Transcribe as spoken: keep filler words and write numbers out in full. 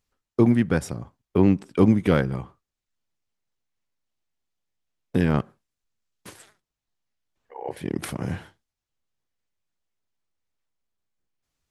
irgendwie besser. Irgend, irgendwie geiler. Ja, auf jeden Fall.